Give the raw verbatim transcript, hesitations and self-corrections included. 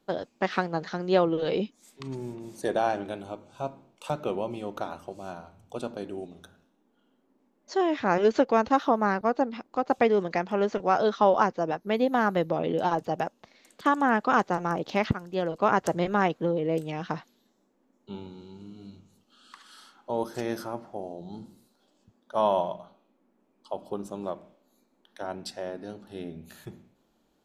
เปิดไปครั้งนั้นครั้งเดียวเลยอืมเสียดายเหมือนกันครับถ้าถ้าเกิดว่ามีโอกาสเขามาก็จะไปดูเหมือนกันใช่ค่ะรู้สึกว่าถ้าเขามาก็จะก็จะไปดูเหมือนกันเพราะรู้สึกว่าเออเขาอาจจะแบบไม่ได้มาบ่อยๆหรืออาจจะแบบถ้ามาก็อาจจะมาอีกแค่ครั้งเดียวแล้วก็อาจจะไม่มาอีกเลยอะไรอย่างเงี้ยค่ะอืมโอเคครับผมก็ขอบคุณสำหรับการแชร์เรื่องเพลง